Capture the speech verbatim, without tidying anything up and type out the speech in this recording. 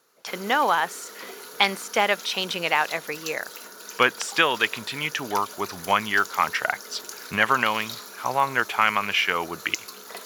to know us instead of changing it out every year. But still, they continue to work with one-year contracts, never knowing how long their time on the show would be.